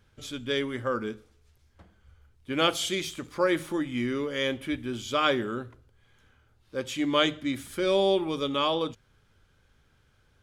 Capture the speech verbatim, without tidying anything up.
the day we heard it. Do not cease to pray for you and to desire that you might be filled with the knowledge